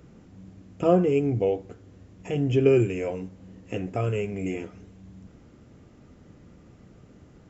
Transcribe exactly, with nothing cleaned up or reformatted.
Tan Eng Bock Angela Liong and Tan Eng Liang